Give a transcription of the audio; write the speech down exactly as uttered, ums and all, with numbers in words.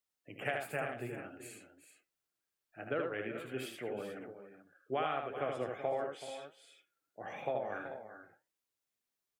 and cast out demons. And they're ready to destroy him. Why? Because their hearts are hard.